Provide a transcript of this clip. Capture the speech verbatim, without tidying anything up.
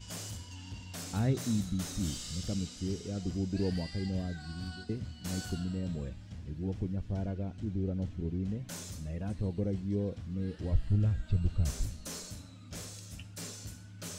I E B C nĩ kamĩtĩ yathugũndirwo mwaka-inĩ wa ngiri igĩrĩ na ikũmi na ĩmwe nĩguo kũnyabaraga ithurano bũrũri-inĩ na ĩratongoragio nĩ Wafula Chebukati.